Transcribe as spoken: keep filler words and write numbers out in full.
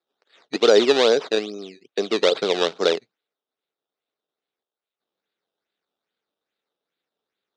¿Y por ahí cómo es? En, en tu casa, ¿cómo es por ahí?